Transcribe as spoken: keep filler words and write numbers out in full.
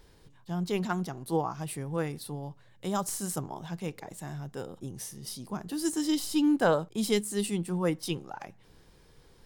像健康讲座啊，他学会说哎，要吃什么，他可以改善他的饮食习惯，就是这些新的一些资讯就会进来。